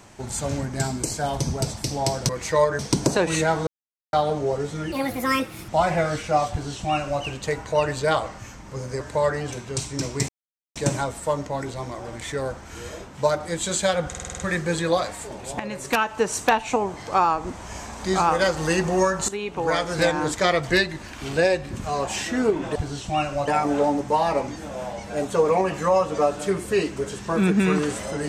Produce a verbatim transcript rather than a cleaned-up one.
Somewhere down the southwest Florida, chartered. So we have shallow waters. And it was designed by Harris Shop because his client wanted to take parties out, whether they're parties or just, you know, we can have fun parties, I'm not really sure. But it's just had a pretty busy life. And it's got the special... Um, These, uh, it has lee boards, lee boards rather than, yeah. It's got a big lead uh, shoe because his client went down along the bottom. And so it only draws about two feet, which is perfect mm-hmm. for these, for these